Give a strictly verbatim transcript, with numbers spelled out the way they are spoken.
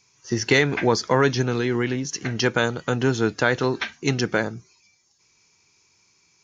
This game was originally released in Japan under the title In Japan.